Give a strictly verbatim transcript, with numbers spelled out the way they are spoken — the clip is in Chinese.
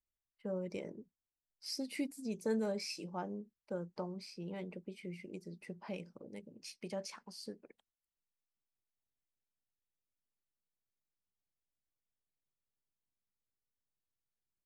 就有点失去自己真的喜欢的东西，因为你就必须去一直去配合那个比较强势的人。